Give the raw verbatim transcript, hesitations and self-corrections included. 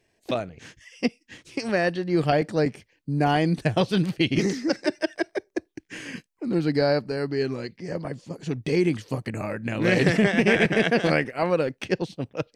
funny. Can you imagine you hike like nine thousand feet and there's a guy up there being like, yeah, my fuck, so dating's fucking hard now, lady. Like, I'm gonna kill somebody.